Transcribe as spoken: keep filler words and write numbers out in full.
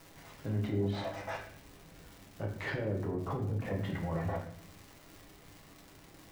and it is a curved or a concatenated one.